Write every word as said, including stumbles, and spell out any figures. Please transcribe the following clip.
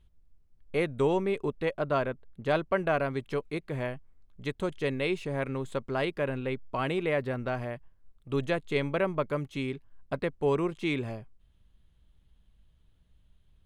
ਇਹ ਦੋ ਮੀਂਹ ਉੱਤੇ ਅਧਾਰਤ ਜਲ ਭੰਡਾਰਾਂ ਵਿੱਚੋਂ ਇੱਕ ਹੈ, ਜਿੱਥੋਂ ਚੇਨਈ ਸ਼ਹਿਰ ਨੂੰ ਸਪਲਾਈ ਕਰਨ ਲਈ ਪਾਣੀ ਲਿਆ ਜਾਂਦਾ ਹੈ, ਦੂਜਾ ਚੇਂਬਰਮਬਕਮ ਝੀਲ ਅਤੇ ਪੋਰੂਰ ਝੀਲ ਹੈ।